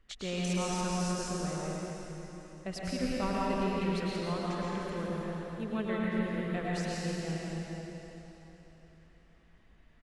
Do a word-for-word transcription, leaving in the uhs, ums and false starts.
Day saw someone slip away. As Peter thought of the dangers of the long trip before them, he wondered if he would ever see them again.